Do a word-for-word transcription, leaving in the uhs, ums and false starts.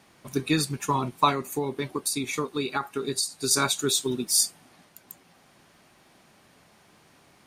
The Gizmotron filed for bankruptcy shortly after its disastrous release.